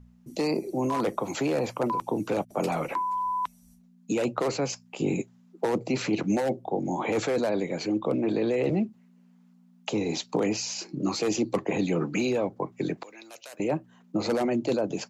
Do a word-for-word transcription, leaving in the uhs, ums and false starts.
uno le confía es cuando cumple la palabra. Y hay cosas que Oti firmó como jefe de la delegación con el E L N que después, no sé si porque se le olvida o porque le ponen la tarea, no solamente las, des-